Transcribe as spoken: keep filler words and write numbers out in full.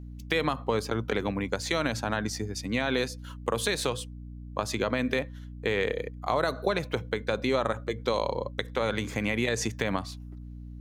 temas, puede ser telecomunicaciones, análisis de señales, procesos, básicamente. Eh, ahora, ¿cuál es tu expectativa respecto, respecto a la ingeniería de sistemas?